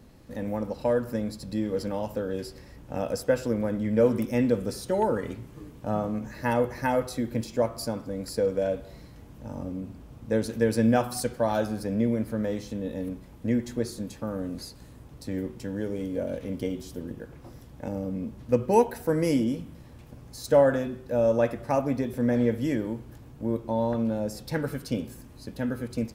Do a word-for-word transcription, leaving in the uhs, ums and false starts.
And one of the hard things to do as an author is, uh, especially when you know the end of the story, um, how, how to construct something so that um, there's, there's enough surprises and new information and new twists and turns to, to really uh, engage the reader. Um, the book, for me, started, uh, like it probably did for many of you, on uh, September fifteenth. September fifteenth,